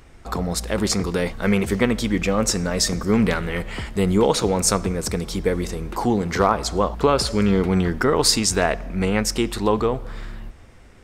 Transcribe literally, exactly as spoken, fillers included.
almost every single day. I mean, if you're gonna keep your Johnson nice and groomed down there, then you also want something that's gonna keep everything cool and dry as well. Plus, when your when your girl sees that Manscaped logo,